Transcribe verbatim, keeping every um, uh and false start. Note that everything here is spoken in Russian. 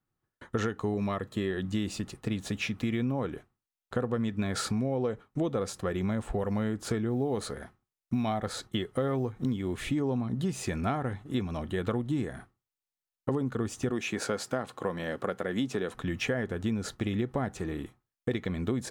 ЖКУ марки десять тридцать четыре ноль. Карбамидные смолы, водорастворимые формы целлюлозы. Марс и Л, Ньюфилм, Диссинар и многие другие. В инкрустирующий состав, кроме протравителя, включают один из прилипателей. Рекомендуется